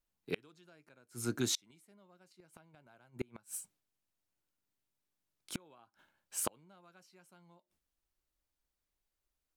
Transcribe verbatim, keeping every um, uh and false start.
江戸時代から続く老舗の和菓子屋さんが並んでいます。今日はそんな和菓子屋さんを